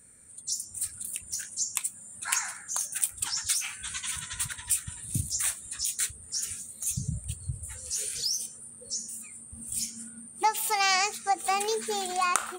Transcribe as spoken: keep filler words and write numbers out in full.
तो फ्रेंड्स पता नहीं चिड़िया